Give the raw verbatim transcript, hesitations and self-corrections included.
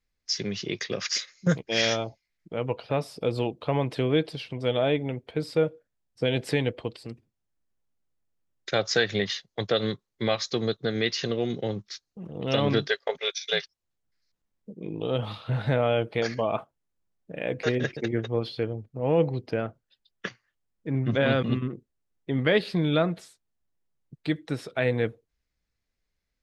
Ziemlich ekelhaft. Ja, aber krass. Also kann man theoretisch von seiner eigenen Pisse seine Zähne putzen. Tatsächlich. Und dann machst du mit einem Mädchen rum und Ja, dann wird und, der komplett schlecht. ja, okay, bah. Ja, okay, eklige Vorstellung. Oh, gut, ja. In, ähm, in welchem Land gibt es eine